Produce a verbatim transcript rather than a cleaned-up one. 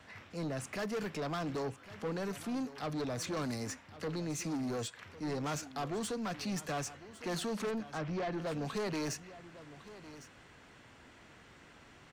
en las calles reclamando poner fin a violaciones, feminicidios y demás abusos machistas que sufren a diario las mujeres